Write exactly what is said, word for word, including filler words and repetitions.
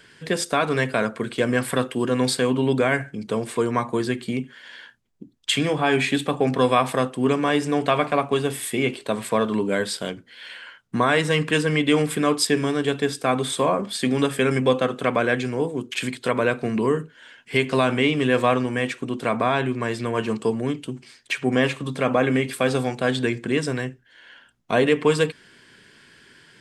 testado, né, cara? Porque a minha fratura não saiu do lugar. Então foi uma coisa que tinha o raio-x pra comprovar a fratura, mas não tava aquela coisa feia que tava fora do lugar, sabe? Mas a empresa me deu um final de semana de atestado só. Segunda-feira me botaram trabalhar de novo. Tive que trabalhar com dor. Reclamei, me levaram no médico do trabalho, mas não adiantou muito. Tipo, o médico do trabalho meio que faz a vontade da empresa, né? Aí depois